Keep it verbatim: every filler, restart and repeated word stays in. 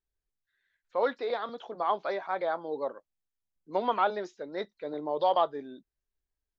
فقلت ايه يا عم ادخل معاهم في اي حاجه يا عم واجرب. المهم يا معلم استنيت، كان الموضوع بعد ال...